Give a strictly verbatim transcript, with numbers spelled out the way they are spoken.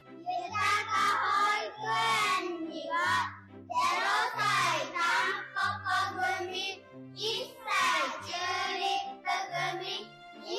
Người ta có hỏi quen nhiều Jero sai tam koko gumi Isai curi tegemi